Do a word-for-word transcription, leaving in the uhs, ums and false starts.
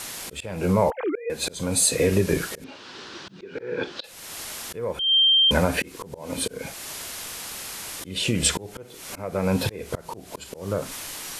Då kände du magen sig som en säl i buken. Gröt. Det var för han fick på Barnens ö. I kylskåpet hade han en trepack kokosbollar.